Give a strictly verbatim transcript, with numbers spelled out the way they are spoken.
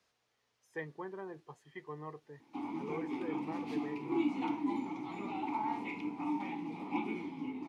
Se encuentra en el Pacífico norte, al oeste del Mar de Bering.